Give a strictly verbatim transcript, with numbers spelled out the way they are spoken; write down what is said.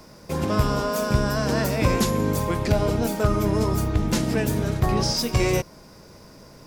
My, we're gonna know, friend, kiss again.